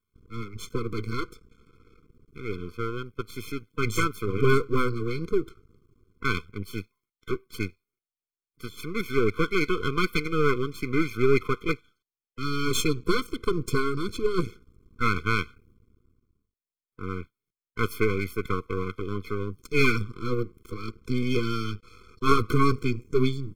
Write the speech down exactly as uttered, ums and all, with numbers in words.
Um, she's got a big hat. Yeah, so then, but she should make sense, really. Wear, wearing a raincoat. Yeah, and she, she, she moves really quickly. Am I thinking of that one? She moves really quickly. Uh, she'll definitely come tearing at you. Uh-huh. Uh, that's who I used to drop the rocket launcher on. Yeah, I would, uh, the, uh, oh god, the, the wee